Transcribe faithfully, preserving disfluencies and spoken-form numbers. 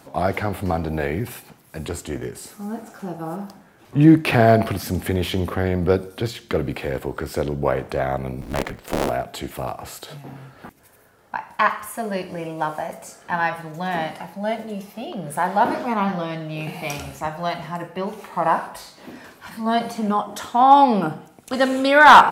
I come from underneath and just do this. Oh, that's clever. You can put some finishing cream, but just got to be careful because that'll weigh it down and make it fall out too fast. Yeah. I absolutely love it, and I've learned, I've learned new things. I love it when I learn new things. I've learned how to build product. I've learned to not tong with a mirror.